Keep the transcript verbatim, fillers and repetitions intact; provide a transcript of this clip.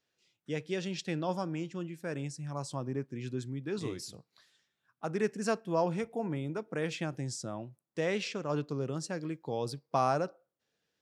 E aqui a gente tem novamente uma diferença em relação à diretriz de dois mil e dezoito. Isso. A diretriz atual recomenda, prestem atenção, teste oral de tolerância à glicose para